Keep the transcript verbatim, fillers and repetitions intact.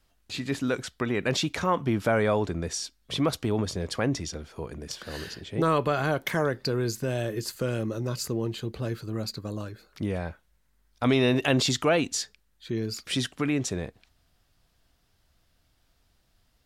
She just looks brilliant. And she can't be very old in this. She must be almost in her twenties, I've thought, in this film, isn't she? No, but her character is there, it's firm, and that's the one she'll play for the rest of her life. Yeah. I mean, and, and she's great. She is. She's brilliant in it.